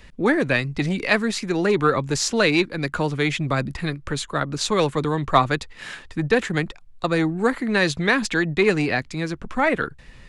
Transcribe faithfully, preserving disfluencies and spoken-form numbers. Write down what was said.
Where, then, did he ever see the labor of the slave and the cultivation by the tenant prescribe the soil for their own profit, to the detriment of a recognized master daily acting as a proprietor?